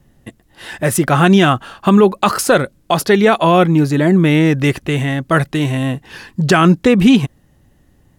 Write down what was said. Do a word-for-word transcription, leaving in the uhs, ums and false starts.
ऐसी कहानियाँ हम लोग अक्सर ऑस्ट्रेलिया और न्यूजीलैंड में देखते हैं, पढ़ते हैं, जानते भी हैं।